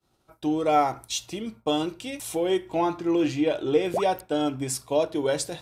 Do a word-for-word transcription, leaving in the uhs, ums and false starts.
literatura steampunk foi com a trilogia Leviathan, de Scott Westerton.